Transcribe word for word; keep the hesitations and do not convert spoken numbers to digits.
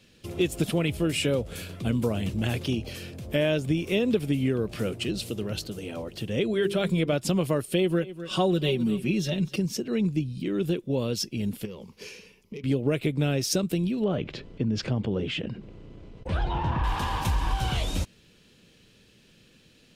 It's the twenty-first show. I'm Brian Mackey. As the end of the year approaches for the rest of the hour today, we are talking about some of our favorite holiday movies and considering the year that was in film. Maybe you'll recognize something you liked in this compilation.